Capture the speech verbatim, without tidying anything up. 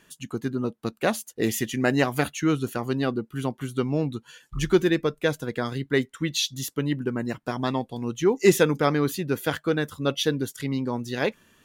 du côté de notre podcast. Et c'est une manière vertueuse de faire venir de plus en plus de monde du côté des podcasts avec un replay Twitch disponible de manière permanente en audio. Et ça nous permet aussi de faire connaître notre chaîne de streaming en direct.